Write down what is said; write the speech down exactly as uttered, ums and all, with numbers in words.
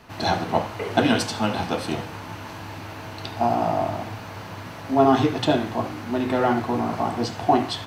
to have the problem? How do you know it's time to have that feel? Uh, when I hit the turning point, when you go around the corner on a bike, there's a point